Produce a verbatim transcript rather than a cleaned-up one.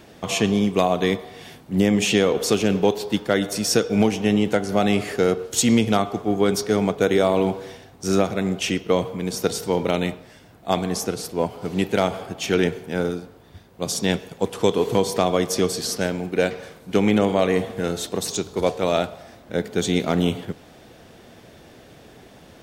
Prohlášení vlády, v němž je obsažen bod týkající se umožnění tzv. Přímých nákupů vojenského materiálu ze zahraničí pro Ministerstvo obrany a Ministerstvo vnitra, čili vlastně odchod od toho stávajícího systému, kde dominovali zprostředkovatelé, kteří ani